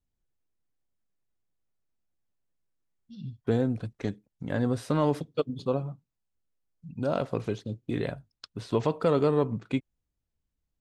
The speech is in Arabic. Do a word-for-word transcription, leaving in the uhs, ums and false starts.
فهمتك كده يعني، بس انا بفكر بصراحة. لا فرفشنا كتير يعني، بس بفكر اجرب كيك.